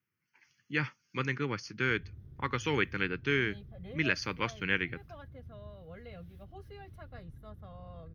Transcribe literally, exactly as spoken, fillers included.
jah, ma teen kõvasti tööd, aga soovitan leida töö, millest saad vastu energiat.